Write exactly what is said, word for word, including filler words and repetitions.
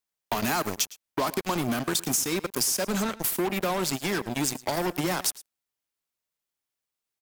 On average, Rocket Money members can save up to seven hundred forty dollars a year when using all of the apps,